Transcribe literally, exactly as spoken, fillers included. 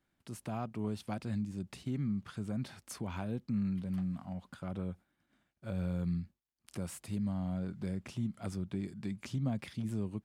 es dadurch weiterhin diese Themen präsent zu halten, denn auch gerade ähm, das Thema der Klima, also die, die Klimakrise rückt